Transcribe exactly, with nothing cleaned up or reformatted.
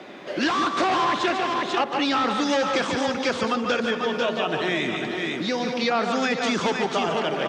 लाखों आशिक अपनी आरजुओं के खून के समंदर में मुंतजम हैं। ये उनकी आरजुएं चीखो पुकार कर रही हैं।